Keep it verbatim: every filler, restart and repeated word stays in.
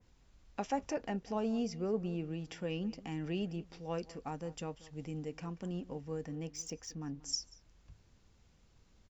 affected employees will be retrained and redeployed to other jobs within the company over the next six months